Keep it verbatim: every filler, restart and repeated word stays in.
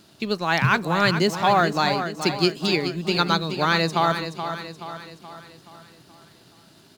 She was like, I grind this hard, like, to get here. You think I'm not going to grind as hard?